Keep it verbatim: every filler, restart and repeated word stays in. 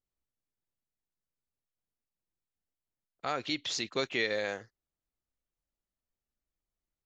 Ah, ok, puis c'est quoi que.